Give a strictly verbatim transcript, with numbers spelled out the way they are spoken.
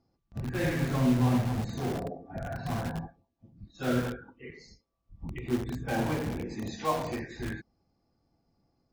And David was only one from Saul at that time. So it's, if you'll just bear with me, it's instructive to